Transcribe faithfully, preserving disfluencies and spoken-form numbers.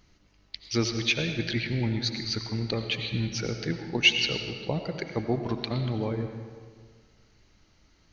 Зазвичай від регіонівських законодавчих ініціатив хочеться або плакати, або брутально лаяти.